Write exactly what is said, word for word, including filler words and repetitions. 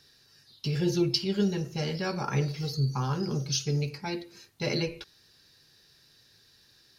Die resultierenden Felder beeinflussen Bahn und Geschwindigkeit der Elektronen.